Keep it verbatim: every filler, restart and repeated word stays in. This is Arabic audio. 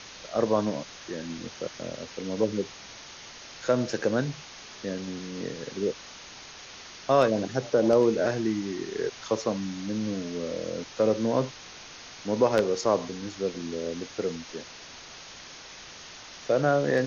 أربع نقط يعني. ف- فالموضوع ده خمسة كمان يعني. اه يعني حتى لو الأهلي اتخصم منه ثلاث نقط، الموضوع هيبقى صعب بالنسبة لل- للبيراميدز يعني. فأنا يعني